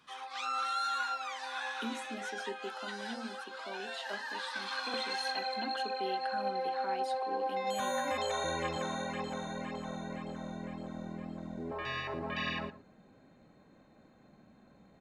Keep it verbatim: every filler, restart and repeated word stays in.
East Mississippi Community College offers some courses at Noxubee-Combee High School in Macon.